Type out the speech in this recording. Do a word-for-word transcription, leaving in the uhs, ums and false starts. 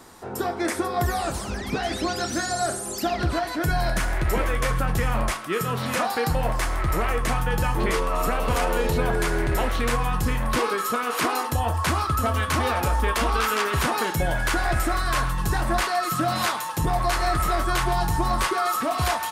When they get that girl, you know she up in more. Right on the donkey, grab her on the shot. Oh, she wanted to the third time off. Come and hear us, you know the lyrics up in more. That's a nature, but when it's just one full scale car.